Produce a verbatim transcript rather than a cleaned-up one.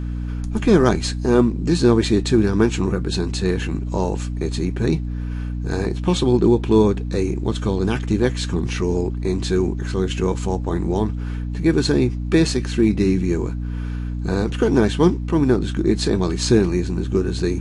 Okay, right, um, this is obviously a two-dimensional representation of A T P. Uh, it's possible to upload a what's called an ActiveX control into AccelerStore four point one to give us a basic three D viewer. Uh, it's quite a nice one, probably not as good, it's, well, it certainly isn't as good as the